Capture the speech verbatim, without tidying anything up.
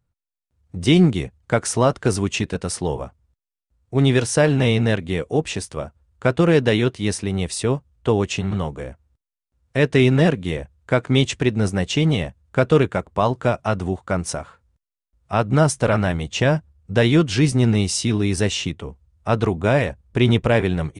Деньги, как сладко звучит это слово. Универсальная энергия общества, которая дает, если не все, то очень многое. Эта энергия, как меч предназначения, который как палка о двух концах. Одна сторона меча дает жизненные силы и защиту, а другая, при неправильном